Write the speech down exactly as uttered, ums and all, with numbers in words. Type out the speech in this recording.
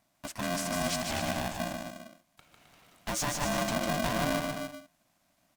Afghanistan nicht weiterhelfen. Das heißt,